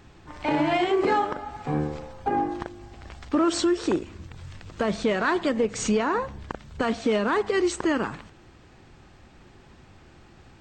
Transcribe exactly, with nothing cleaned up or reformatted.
Έλιο. Προσοχή. Τα χεράκια δεξιά, τα χεράκια αριστερά.